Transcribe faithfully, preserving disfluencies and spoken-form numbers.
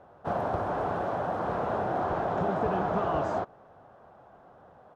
Confident pass.